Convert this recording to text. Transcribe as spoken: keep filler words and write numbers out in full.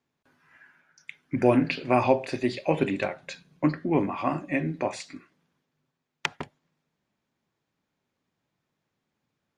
Bond war hauptsächlich Autodidakt und Uhrmacher in Boston.